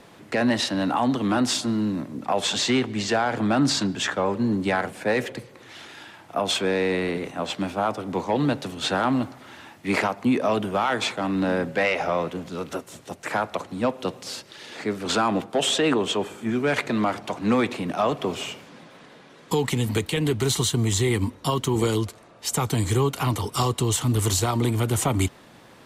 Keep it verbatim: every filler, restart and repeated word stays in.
kennissen en andere mensen als zeer bizarre mensen beschouwden in de jaren vijftig. Als, wij, als mijn vader begon met te verzamelen. Wie gaat nu oude wagens gaan uh, bijhouden? Dat, dat, dat gaat toch niet op. Dat, je verzamelt postzegels of uurwerken, maar toch nooit geen auto's. Ook in het bekende Brusselse museum Autoworld staat een groot aantal auto's van de verzameling van de familie.